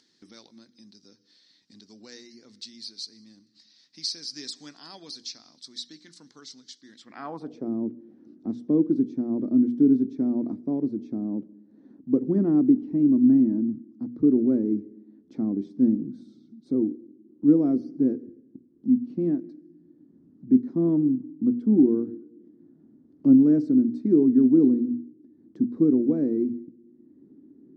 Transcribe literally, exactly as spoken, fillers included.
development into the into the way of Jesus. Amen. He says this, when I was a child, so he's speaking from personal experience. When I was a child, I spoke as a child, I understood as a child, I thought as a child. But when I became a man, I put away childish things. So realize that you can't become mature unless and until you're willing to put away